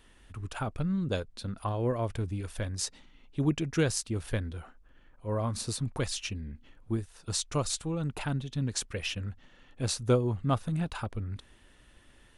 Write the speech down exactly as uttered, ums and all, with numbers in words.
It would happen that an hour after the offence he would address the offender, or answer some question with as trustful and candid an expression as though nothing had happened.